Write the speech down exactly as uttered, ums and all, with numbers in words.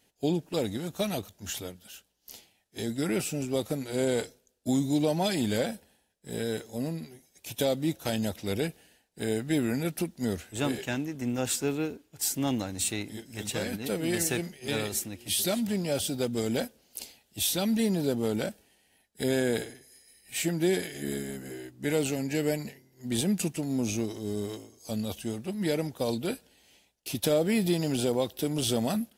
oluklar gibi kan akıtmışlardır. E, görüyorsunuz bakın e, uygulama ile e, onun kitabi kaynakları e, birbirini tutmuyor. Hocam e, kendi dindaşları açısından da aynı şey geçerli. E, tabii bizim, e, arasındaki İslam şey. Dünyası da böyle. İslam dini de böyle. E, şimdi e, biraz önce ben bizim tutumumuzu e, anlatıyordum. Yarım kaldı. Kitabi dinimize baktığımız zaman